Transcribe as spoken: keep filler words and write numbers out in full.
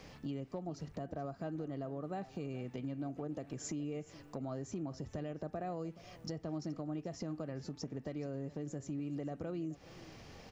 y de cómo se está trabajando en el abordaje, teniendo en cuenta que sigue, como decimos, esta alerta para hoy. Ya estamos en comunicación con el subsecretario de Defensa Civil de la provincia.